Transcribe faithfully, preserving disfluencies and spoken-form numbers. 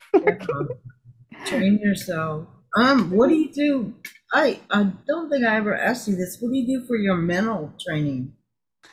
Train yourself. Um, what do you do? I I don't think I ever asked you this. What do you do for your mental training?